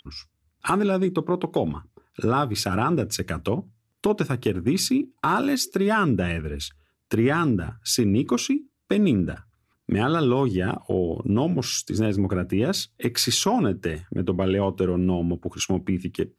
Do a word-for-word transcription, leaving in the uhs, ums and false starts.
Αν δηλαδή το πρώτο κόμμα λάβει σαράντα τοις εκατό, τότε θα κερδίσει άλλες τριάντα έδρες. τριάντα συν είκοσι, πενήντα. Με άλλα λόγια, ο νόμος της Νέας Δημοκρατίας εξισώνεται με τον παλαιότερο νόμο που χρησιμοποιήθηκε